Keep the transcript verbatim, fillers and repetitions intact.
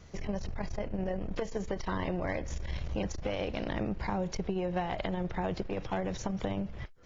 kind of suppress it, and then this is the time where it's, it's big, and I'm proud to be a vet, and I'm proud to be a part of something.